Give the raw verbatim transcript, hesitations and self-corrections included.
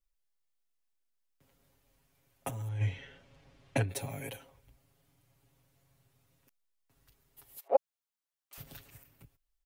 I am tired.